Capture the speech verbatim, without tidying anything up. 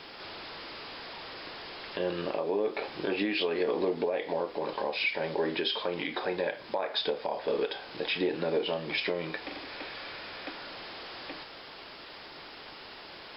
And I look, there's usually a little black mark going across the string where you just clean you clean that black stuff off of it that you didn't know that was on your string.